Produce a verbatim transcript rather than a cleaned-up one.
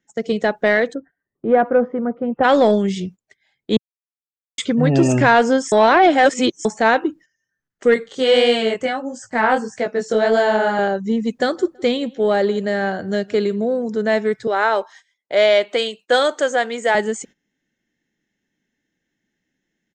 quem tá perto e aproxima quem tá longe. E acho que muitos é. casos, ah, é sabe? Porque tem alguns casos que a pessoa ela vive tanto tempo ali na, naquele mundo, né, virtual, é, tem tantas amizades assim.